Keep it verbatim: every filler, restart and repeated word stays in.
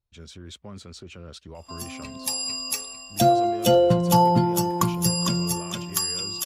emergency response and search and rescue operations. Because of the ability to quickly and efficiently cover large areas